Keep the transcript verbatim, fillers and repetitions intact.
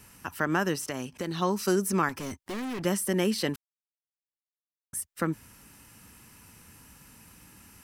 for Mother's Day, then Whole Foods Market. They're your destination from